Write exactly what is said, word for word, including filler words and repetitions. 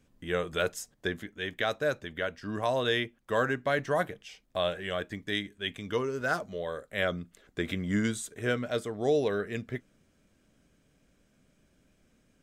You know, that's they've they've got that. They've got Jrue Holiday guarded by Dragic. Uh, you know, I think they, they can go to that more, and they can use him as a roller in pick.